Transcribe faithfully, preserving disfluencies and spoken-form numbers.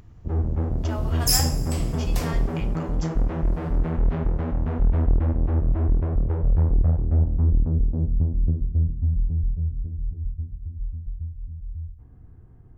Jawaharlal, Chetan and Gouthu.